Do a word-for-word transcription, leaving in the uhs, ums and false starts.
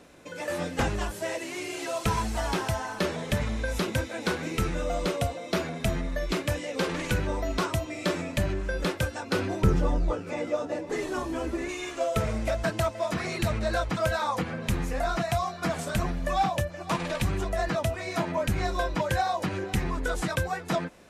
Porque yo de ti no me olvido. Que tendrás por mí los del otro lado. Será de hombre o será un flow. Aunque muchos de los míos por miedo han volado y muchos se han muerto.